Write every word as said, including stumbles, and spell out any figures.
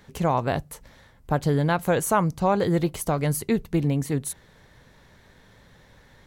kravet. Partierna för samtal i riksdagens utbildningsutskott